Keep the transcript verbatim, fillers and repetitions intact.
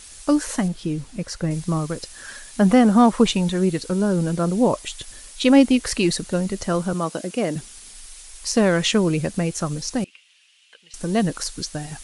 "Oh, thank you," exclaimed Margaret, and then, half wishing to read it alone and unwatched, she made the excuse of going to tell her mother again. Sarah surely had made some mistake, that Mister Lennox was there.